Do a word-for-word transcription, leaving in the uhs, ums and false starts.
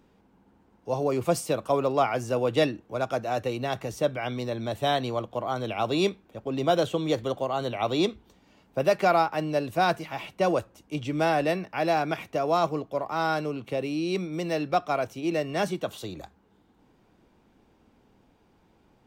وهو يفسر قول الله عز وجل: ولقد آتيناك سبعا من المثاني والقرآن العظيم. يقول: لماذا سميت بالقرآن العظيم؟ فذكر أن الفاتحة احتوت إجمالا على ما احتواه القرآن الكريم من البقرة إلى الناس تفصيلا.